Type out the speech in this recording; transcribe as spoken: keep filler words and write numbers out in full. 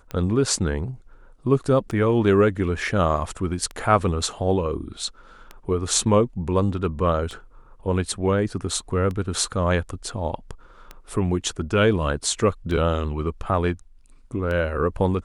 and listening, looked up the old irregular shaft with its cavernous hollows, where the smoke blundered about on its way to the square bit of sky at the top, from which the daylight struck down with a pallid glare upon the